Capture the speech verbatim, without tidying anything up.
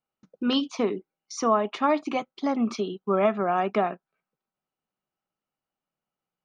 Me too, so I try to get plenty wherever I go.